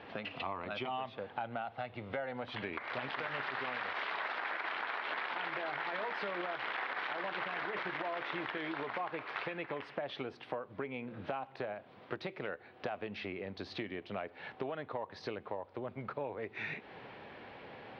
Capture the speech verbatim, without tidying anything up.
Thank you. All right, I John and Matt, thank you very much indeed. Thanks very much for joining us. And uh, I also uh, I want to thank Richard Walsh. He's the robotic clinical specialist for bringing that uh, particular Da Vinci into studio tonight. The one in Cork is still in Cork. The one in Galway